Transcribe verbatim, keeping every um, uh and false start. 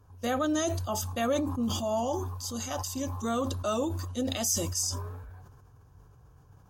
Baronet of Barrington Hall zu Hatfield Broad Oak in Essex.